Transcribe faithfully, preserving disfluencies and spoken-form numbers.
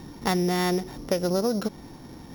and then there's a little